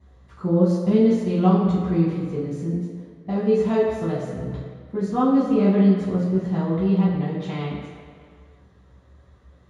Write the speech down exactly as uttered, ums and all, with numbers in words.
Of course, earnestly longed to prove his innocence, though his hopes lessened, for as long as the evidence was withheld he had no chance.